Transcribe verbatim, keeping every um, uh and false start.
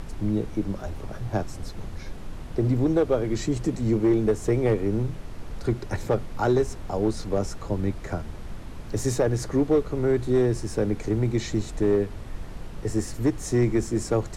mir eben einfach ein Herzenswunsch. Denn die wunderbare Geschichte, die Juwelen der Sängerin, drückt einfach alles aus, was Comic kann. Es ist eine Screwball-Komödie, es ist eine Krimi-Geschichte, es ist witzig, es ist auch